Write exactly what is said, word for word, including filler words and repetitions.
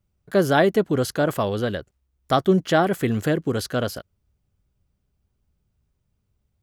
ताका जायते पुरस्कार फावो जाल्यात, तातूंत चार फिल्मफॅर पुरस्कार आसात.